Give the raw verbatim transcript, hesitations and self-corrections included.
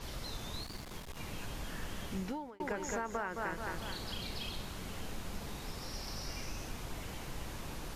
Думай, как собака.